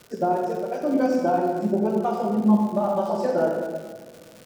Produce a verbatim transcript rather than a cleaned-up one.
cidade, essa universidade, desenvolvendo nacionalismo na, na sociedade.